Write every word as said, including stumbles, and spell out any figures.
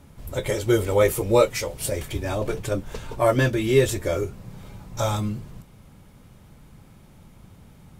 Okay, it's moving away from workshop safety now, but um, I remember years ago um,